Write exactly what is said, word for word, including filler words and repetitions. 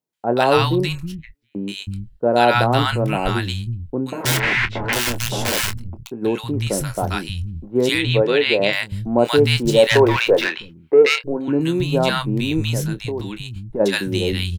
अलाउद्दीन अलाउद्दीन खिलजी खिलजी कराधान कराधान प्रणाली प्रणाली उन्नीस सौ चौंतीस लोधी संस्थाही जेड़ी जेड़ी बड़े बड़े गए गए मते मते चिरे चिरे तोड़ी तोड़ी चली चली ते ते उन्नवीं उन्नवीं जां जां बीसवीं बीसवीं सदी सदी तोड़ी तोड़ी चलदी चलदी रही। रही।